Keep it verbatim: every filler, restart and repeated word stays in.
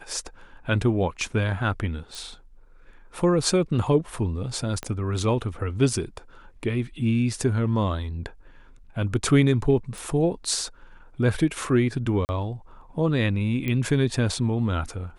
and to watch their happiness. For a certain hopefulness as to the result of her visit gave ease to her mind, and between important thoughts left it free to dwell on any infinitesimal matter